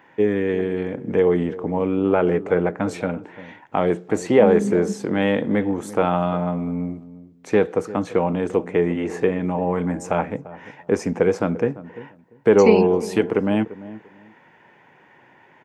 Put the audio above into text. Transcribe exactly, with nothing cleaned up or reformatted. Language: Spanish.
eh, de oír como la letra de la canción. A veces, pues sí, a veces me, me gustan ciertas canciones, lo que dicen o el mensaje es interesante, Sí, pero siempre me,